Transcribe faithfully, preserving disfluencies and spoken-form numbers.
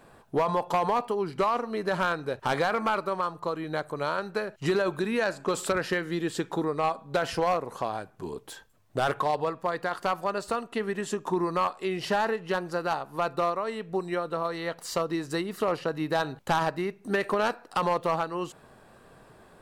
و مقامات هشدار میدهند اگر مردم همکاری نکنند جلوگیری از گسترش ویروس کرونا دشوار خواهد بود. در کابل پایتخت افغانستان که ویروس کرونا این شهر جنگ زده و دارای بنیادهای اقتصادی ضعیف را شدیداً تهدید میکند، اما تا هنوز